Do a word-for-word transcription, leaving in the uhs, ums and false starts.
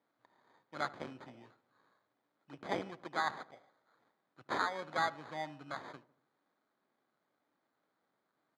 when I came to you. We came with the gospel. The power of God was on the message.